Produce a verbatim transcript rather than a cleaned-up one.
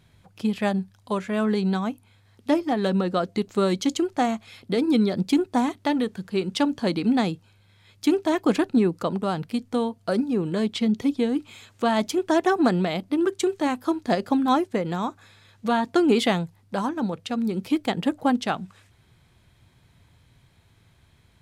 Kieran O'Reilly nói, đây là lời mời gọi tuyệt vời cho chúng ta để nhìn nhận chứng tá đang được thực hiện trong thời điểm này. Chứng tá của rất nhiều cộng đoàn Kitô ở nhiều nơi trên thế giới, và chứng tá đó mạnh mẽ đến mức chúng ta không thể không nói về nó. Và tôi nghĩ rằng đó là một trong những khía cạnh rất quan trọng.